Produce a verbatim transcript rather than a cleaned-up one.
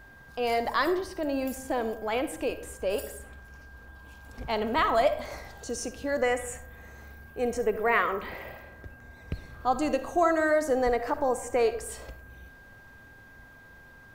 And I'm just going to use some landscape stakes and a mallet to secure this into the ground. I'll do the corners and then a couple of stakes